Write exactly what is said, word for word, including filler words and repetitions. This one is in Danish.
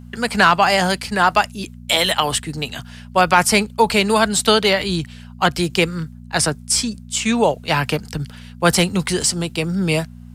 med knapper, og jeg havde knapper i alle afskygninger. Hvor jeg bare tænkte, okay, nu har den stået der i, og det er gennem altså ti til tyve år, jeg har gemt dem. Hvor jeg tænkte, nu gider jeg simpelthen ikke gemme dem mere.